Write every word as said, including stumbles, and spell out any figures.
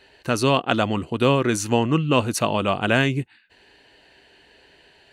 تزا علم الهدی رضوان الله تعالی علیه